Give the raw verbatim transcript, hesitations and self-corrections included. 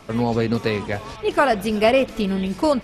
nuova enoteca. Nicola Zingaretti in un incontro